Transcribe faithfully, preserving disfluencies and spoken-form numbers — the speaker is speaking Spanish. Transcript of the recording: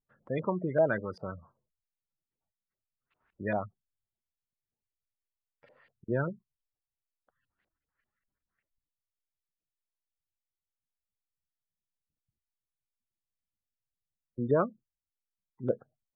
Está bien complicada la cosa. Ya, ya, ya.